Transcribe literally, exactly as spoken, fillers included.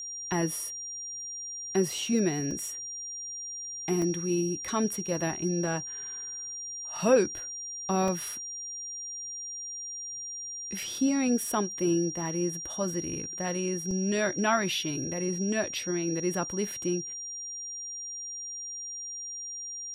as as humans, and we come together in the hope of hearing something that is positive, that is nur- nourishing, that is nurturing, that is uplifting.